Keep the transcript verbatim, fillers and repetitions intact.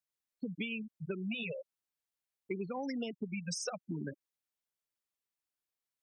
to be the meal. It was only meant to be the supplement.